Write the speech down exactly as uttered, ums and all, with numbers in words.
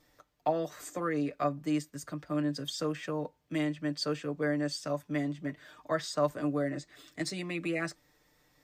all three of these, these components of social management, social awareness, self-management, or self-awareness. And so you may be asking,